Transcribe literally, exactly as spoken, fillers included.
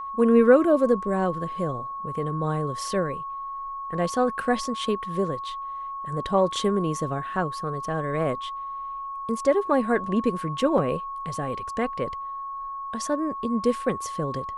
When we rode over the brow of the hill within a mile of Surrey, and I saw the crescent-shaped village and the tall chimneys of our house on its outer edge, instead of my heart leaping for joy, as I had expected, a sudden indifference filled it.